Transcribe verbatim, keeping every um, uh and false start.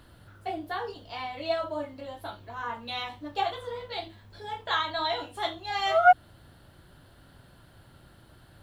เป็นเจ้าหญิงแอเรียลบนเรือสำราญไงแล้วแกก็จะได้เป็นเพื่อนปลาน้อยของฉันไง